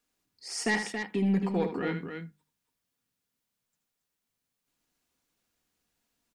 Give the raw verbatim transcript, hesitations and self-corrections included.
Sat in the courtroom.